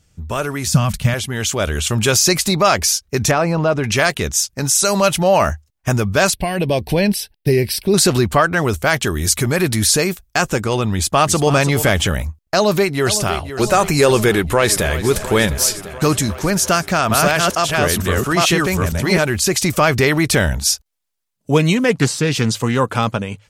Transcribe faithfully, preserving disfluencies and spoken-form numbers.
Buttery soft cashmere sweaters from just sixty bucks, Italian leather jackets, and so much more. And the best part about Quince, they exclusively partner with factories committed to safe, ethical, and responsible, responsible manufacturing. Elevate your Elevate style your without the elevated price tag with Quince. Go to quince.com slash upgrade for free shipping and three sixty-five day returns. When you make decisions for your company,